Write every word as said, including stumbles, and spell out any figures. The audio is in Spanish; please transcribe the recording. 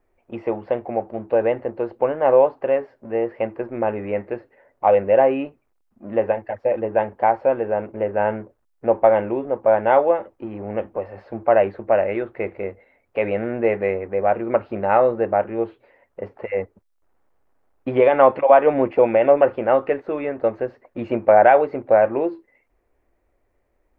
y se usan como punto de venta. Entonces ponen a dos, tres de gentes malvivientes a vender ahí, les dan casa, les dan casa, les dan, les dan, no pagan luz, no pagan agua, y uno, pues es un paraíso para ellos que, que, que vienen de, de, de barrios marginados, de barrios, este, y llegan a otro barrio mucho menos marginado que el suyo, entonces, y sin pagar agua y sin pagar luz,